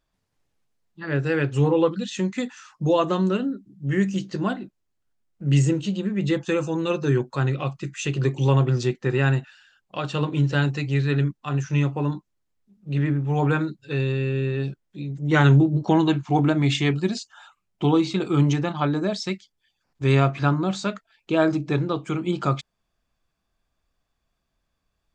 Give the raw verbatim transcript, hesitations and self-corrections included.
Evet, evet, zor olabilir çünkü bu adamların büyük ihtimal bizimki gibi bir cep telefonları da yok. Hani aktif bir şekilde kullanabilecekleri. Yani açalım internete girelim hani şunu yapalım gibi bir problem, e, yani bu, bu konuda bir problem yaşayabiliriz. Dolayısıyla önceden halledersek veya planlarsak geldiklerinde atıyorum ilk